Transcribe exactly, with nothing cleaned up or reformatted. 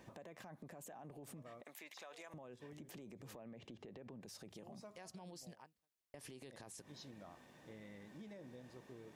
bei der Krankenkasse anrufen, empfiehlt Claudia Moll, die Pflegebevollmächtigte der Bundesregierung. Erstmal muss ein Antrag der Pflegekasse.